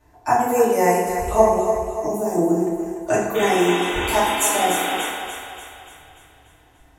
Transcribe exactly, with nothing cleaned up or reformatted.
Anifeiliaid pobl o fewn yn gwneud cartref.